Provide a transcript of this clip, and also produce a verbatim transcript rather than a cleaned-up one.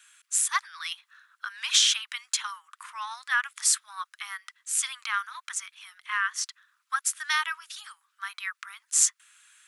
Suddenly, a misshapen toad crawled out of the swamp and, sitting down opposite him, asked, "What's the matter with you, my dear prince?"